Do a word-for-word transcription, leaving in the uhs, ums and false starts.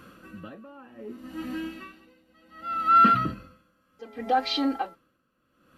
Bye-bye. The production of